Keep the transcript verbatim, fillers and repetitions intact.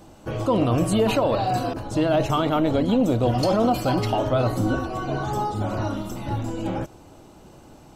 更能接受哎。接下来尝一尝这个鹰嘴豆磨成的粉炒出来的糊。